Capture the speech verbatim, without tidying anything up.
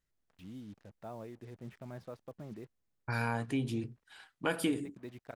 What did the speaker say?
dica e tal, aí de repente fica mais fácil pra aprender. Ah, entendi. Mas Tem aqui, que dedicar